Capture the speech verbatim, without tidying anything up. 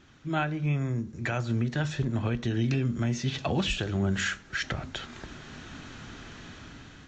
Im ehemaligen Gasometer finden heute regelmäßig Ausstellungen statt.